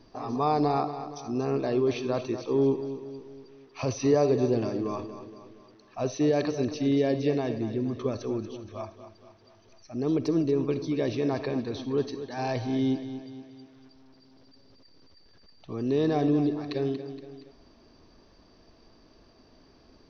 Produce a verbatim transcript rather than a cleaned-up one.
amana sannan rayuwar shi za ta yi tsawo har sai ya gaji da rayuwa, har sai ya kasance ya ji yana begen mutuwa saboda tsufa. Sannan mutumin da ya mafarki gashi yana karanta suratul Dahi, to wannan yana nuni akan